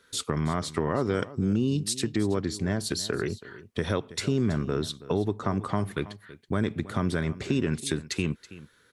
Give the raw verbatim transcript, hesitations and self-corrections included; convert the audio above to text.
Scrum Master or other needs to do what is necessary to help team members overcome conflict when it becomes an impedance to the team.